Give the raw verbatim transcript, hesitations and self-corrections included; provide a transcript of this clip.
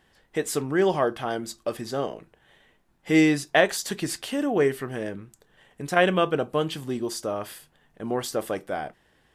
hit some real hard times of his own. His ex took his kid away from him and tied him up in a bunch of legal stuff and more stuff like that.